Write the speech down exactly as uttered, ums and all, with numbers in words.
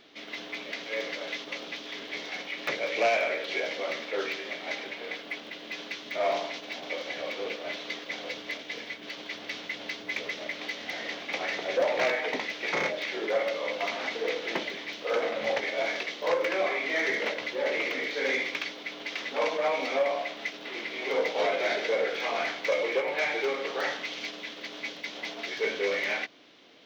That's last year, I'm going Thursday night. I could do it. Oh, what the hell are those things? I don't like it getting that screwed up though. I'm not sure if it's Irvin won't be back. Oh, no, he can't be back. Yeah, he, he said he, no problem at all. He, he will apply that at a better time, but we don't have to do it for breakfast. He's been doing that.